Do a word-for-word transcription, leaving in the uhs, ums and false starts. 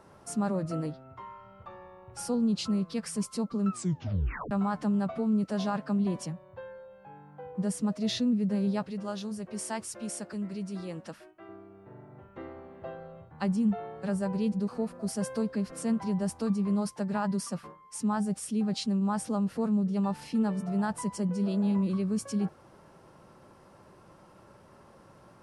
смородиной. Солнечные кексы с теплым ароматом напомнит о жарком лете. Досмотришь видео, и я предложу записать список ингредиентов. один. Разогреть духовку со стойкой в центре до ста девяноста градусов, смазать сливочным маслом форму для маффинов с двенадцатью отделениями или выстелить